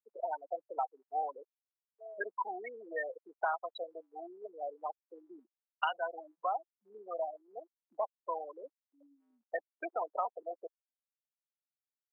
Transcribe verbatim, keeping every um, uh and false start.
hanno cancellato il volo, per cui eh, si stava facendo il buio, mi è rimasto lì ad Aruba, minorenne, da sole, e questo è un tratto molto